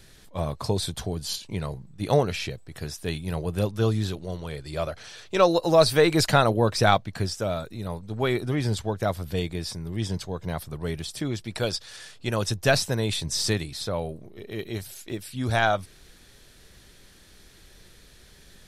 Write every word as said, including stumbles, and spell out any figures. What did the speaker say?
uh, closer towards, you know, the ownership, because they, you know, well, they'll they'll use it one way or the other. You know, Las Vegas kind of works out because, uh, you know, the way the reason it's worked out for Vegas and the reason it's working out for the Raiders too is because, you know, it's a destination city. So if if you have